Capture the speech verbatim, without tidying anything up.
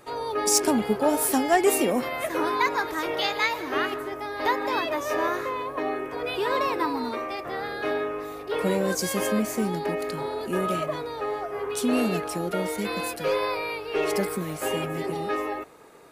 しかもここはさんがいですよ。そんなの関係ないわ。だって私は幽霊だもの。これは自殺未遂の僕と幽霊の奇妙な共同生活と一つの一線を巡る